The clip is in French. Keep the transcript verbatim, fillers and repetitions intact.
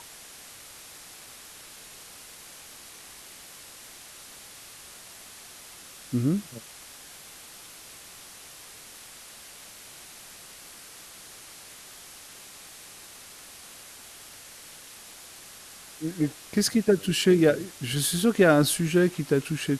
Mhm. Et- et Qu'est-ce qui t'a touché? Il y a- Je suis sûr qu'il y a un sujet qui t'a touché